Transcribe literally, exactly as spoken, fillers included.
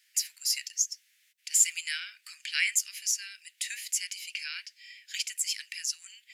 fokussiert ist. Das Seminar Compliance Officer mit TÜV-Zertifikat richtet sich an Personen,